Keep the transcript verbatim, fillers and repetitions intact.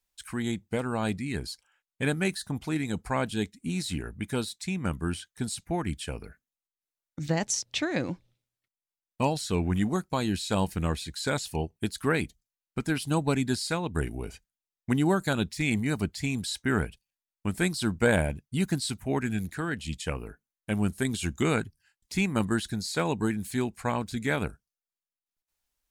create better ideas, and it makes completing a project easier because team members can support each other. That's true. Also, when you work by yourself and are successful, it's great, but there's nobody to celebrate with. When you work on a team, you have a team spirit. When things are bad, you can support and encourage each other. And when things are good, team members can celebrate and feel proud together.